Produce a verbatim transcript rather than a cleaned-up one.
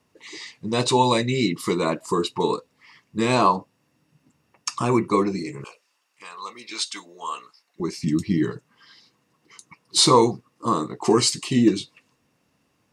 And that's all I need for that first bullet. Now, I would go to the internet. And let me just do one with you here. So, uh, of course, the key is